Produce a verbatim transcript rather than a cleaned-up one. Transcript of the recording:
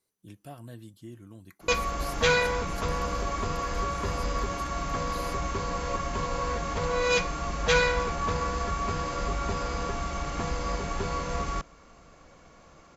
Il part naviguer le long des côtes françaises.